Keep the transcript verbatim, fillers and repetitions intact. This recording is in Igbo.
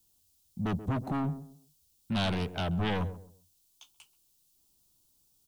bụ puku narị abụọ.